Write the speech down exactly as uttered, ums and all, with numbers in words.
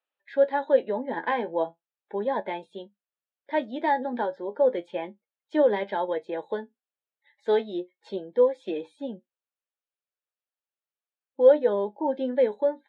说他会永远爱我，不要担心，他一旦弄到足够的钱，就来找我结婚，所以请多写信。我有固定未婚